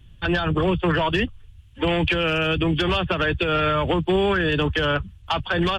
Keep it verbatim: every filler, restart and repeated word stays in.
Dernière grosse aujourd'hui. Donc, euh, donc demain, ça va être euh, repos et donc euh, après-demain,